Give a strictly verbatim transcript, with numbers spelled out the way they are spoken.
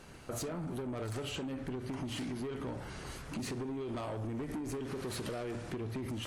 Oziroma razvrščanje pirotehničnih izdelkov, ki se delijo na ognjemetne izdelke, to se pravi pirotehnične